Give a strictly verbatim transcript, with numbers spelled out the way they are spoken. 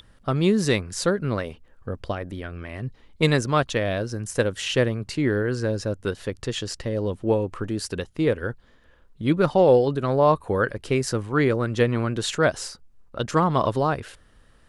"Amusing, certainly," replied the young man, inasmuch as, instead of shedding tears as at the fictitious tale of woe produced at a theatre, you behold in a law court a case of real and genuine distress, a drama of life.